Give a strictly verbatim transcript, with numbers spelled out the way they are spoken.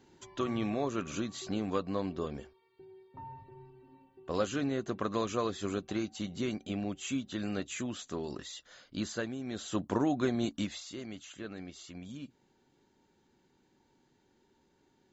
кто не может жить с ним в одном доме. Положение это продолжалось уже третий день и мучительно чувствовалось и самими супругами, и всеми членами семьи,